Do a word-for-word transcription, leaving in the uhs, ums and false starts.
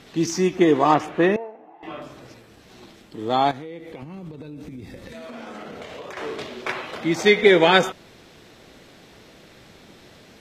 किसी के वास्ते राहें कहां बदलती है, किसी के वास्ते